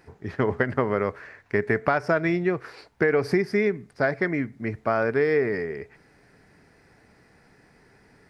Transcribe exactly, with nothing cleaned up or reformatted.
Y yo, bueno, pero ¿qué te pasa, niño? Pero sí, sí, sabes que mi- mis padres